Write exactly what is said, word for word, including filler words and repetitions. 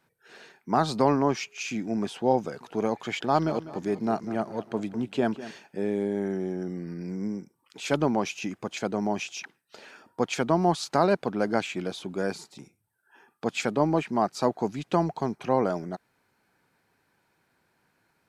Ma zdolności umysłowe, które określamy odpowiednikiem yy, świadomości i podświadomości. Podświadomość stale podlega sile sugestii. Podświadomość ma całkowitą kontrolę nad